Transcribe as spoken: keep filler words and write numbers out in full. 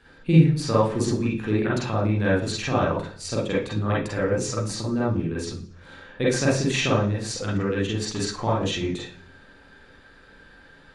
He himself was a weakly and highly nervous child, subject to night terrors and somnambulism, excessive shyness and religious disquietude.